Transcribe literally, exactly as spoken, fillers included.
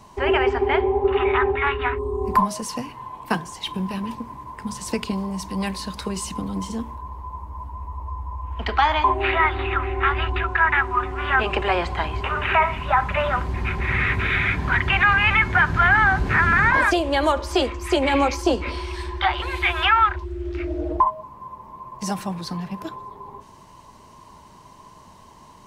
Vous savez qu'elle s'appelle La Playa. Et comment ça se fait? Enfin, si je peux me permettre, comment ça se fait qu'une Espagnole se retrouve ici pendant dix ans? ¿Y tu padre? Se ha ido. Ha dicho que ahora volvía. ¿Y en qué playa estáis? En Francia, creo. ¿Por qué no viene papá? Mamá. Sí, mi amor, sí, sí, mi amor, sí. Que hay un señor. Les enfants, vous en avez pas?